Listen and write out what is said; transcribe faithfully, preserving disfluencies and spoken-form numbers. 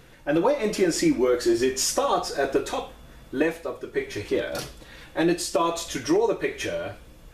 And the way N T N C works is it starts at the top left of the picture here, and it starts to draw the picture